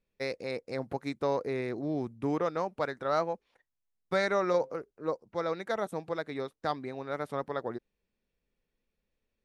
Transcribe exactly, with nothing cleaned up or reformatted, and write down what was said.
eh, eh, eh, un poquito eh, uh, duro, ¿no? Para el trabajo, pero lo, lo- por la única razón por la que yo también, una de las razones por la cual